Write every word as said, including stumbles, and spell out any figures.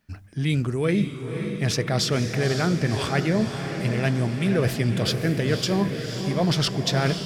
Lynn Gruey, en ese caso en Cleveland, en Ohio, en el año mil novecientos setenta y ocho, y vamos a escuchar